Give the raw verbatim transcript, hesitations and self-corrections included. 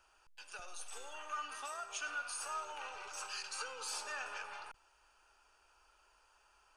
Those poor unfortunate souls, so sad.